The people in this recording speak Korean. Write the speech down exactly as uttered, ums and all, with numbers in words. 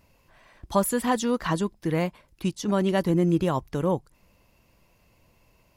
버스 사주 가족들의 뒷주머니가 되는 일이 없도록